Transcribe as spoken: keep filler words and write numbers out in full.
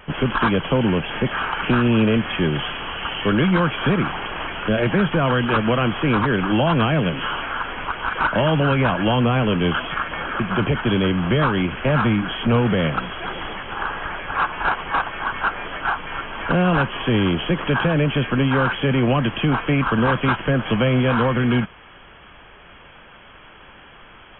Could see a total of sixteen inches for New York City. Now, if this, Albert, what I'm seeing here, Long Island, all the way out, Long Island is depicted in a very heavy snow band. Well, let's see, six to ten inches for New York City, one to two feet for northeast Pennsylvania, northern New